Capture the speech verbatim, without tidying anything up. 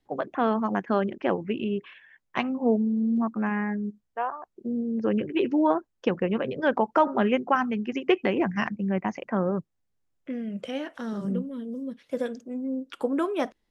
cũng vẫn thờ, hoặc là thờ những kiểu vị anh hùng, hoặc là đó, ừm, rồi những cái vị vua kiểu kiểu như vậy, những người có công mà liên quan đến cái di tích đấy chẳng hạn thì người ta sẽ thờ. Ừ, thế á? Ờ, Ừ. đúng rồi, đúng rồi. Thì thật ừm, cũng đúng nha.